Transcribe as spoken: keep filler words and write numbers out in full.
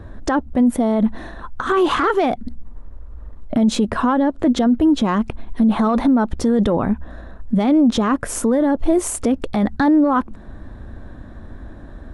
up and said, "I have it!" And she caught up the jumping Jack and held him up to the door. Then Jack slid up his stick and unlocked